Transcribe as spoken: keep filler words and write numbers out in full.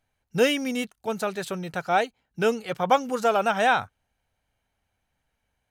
नै मिनिट कनसाल्टेसननि थाखाय नों एफाबां बुर्जा लानो हाया!